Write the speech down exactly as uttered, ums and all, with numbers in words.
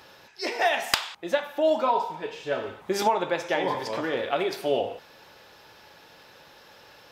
Yes! Is that four goals from Petrocelli? This is one of the best games four of his career. I think it's four.